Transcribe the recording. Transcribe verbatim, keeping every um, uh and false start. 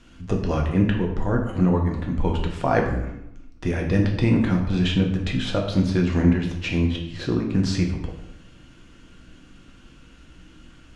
the blood into a part of an organ composed of fibrin. The identity and composition of the two substances renders the change easily conceivable.